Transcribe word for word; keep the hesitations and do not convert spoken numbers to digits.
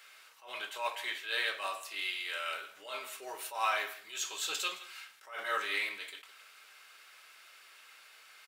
I wanted to talk to you today about the uh, one four five musical system, primarily aimed at